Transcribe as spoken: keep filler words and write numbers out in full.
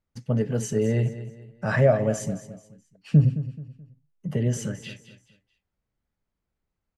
responder para ser a real, assim. Interessante.